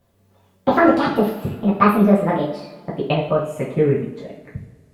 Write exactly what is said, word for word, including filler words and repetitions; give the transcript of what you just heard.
I found a cactus in a passenger's luggage. At the airport's security check.